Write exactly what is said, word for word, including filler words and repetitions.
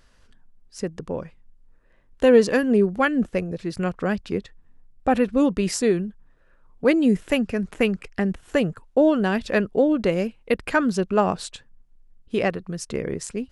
said the boy. "There is only one thing that is not right yet, but it will be soon. When you think and think and think all night and all day, it comes at last," he added mysteriously.